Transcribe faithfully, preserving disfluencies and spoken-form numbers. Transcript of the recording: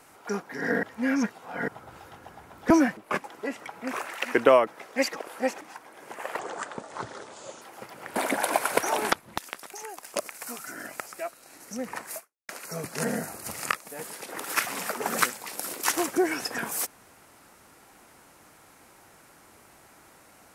Good girl. Now, McClure. Come on. Let's, let's, Good dog. Let's go. Let's go. Good girl. Stop. Come here. Good girl. That's good girl. Good girl. Let's go.